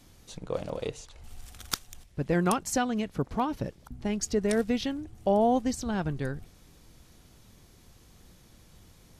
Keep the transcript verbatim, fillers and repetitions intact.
and going to waste. But they're not selling it for profit. Thanks to their vision, all this lavender